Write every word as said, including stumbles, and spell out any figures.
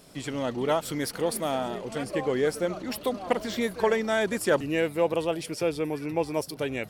Zielona Góra, w sumie z Krosna Oczańskiego jestem. Już to praktycznie kolejna edycja. I nie wyobrażaliśmy sobie, że może, może nas tutaj nie